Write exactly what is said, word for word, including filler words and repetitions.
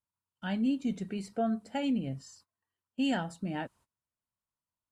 I need you to be spontaneous. He asked me out.